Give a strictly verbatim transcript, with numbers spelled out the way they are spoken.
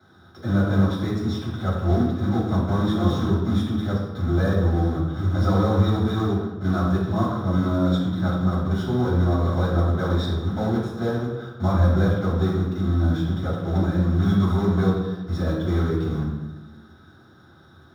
En dat hij nog steeds in Stuttgart woont en ook van plan is om in Stuttgart te blijven wonen. Hij zal wel heel veel een navette maken van uh, Stuttgart naar Brussel en naar, uh, naar de Belgische voetbalwedstrijden, maar hij blijft wel degelijk in uh, Stuttgart wonen en nu bijvoorbeeld is hij twee weken